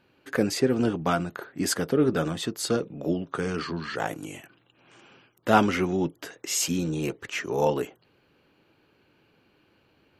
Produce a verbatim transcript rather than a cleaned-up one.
консервных банок, из которых доносится гулкое жужжание. Там живут синие пчелы.